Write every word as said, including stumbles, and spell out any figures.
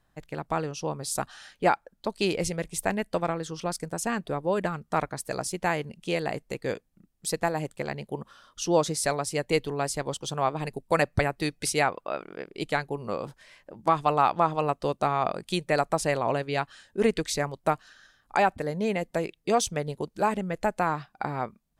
hetkellä paljon Suomessa. Ja toki esimerkiksi tämä nettovarallisuuslaskentasääntöä voidaan tarkastella. Sitä en kiellä, etteikö se tällä hetkellä niin kuin suosi sellaisia tietynlaisia, voisiko sanoa vähän niin kuin konepajatyyppisiä, ikään kuin vahvalla, vahvalla tuota, kiinteällä taseella olevia yrityksiä, mutta ajattelen niin, että jos me niin kuin lähdemme tätä ää,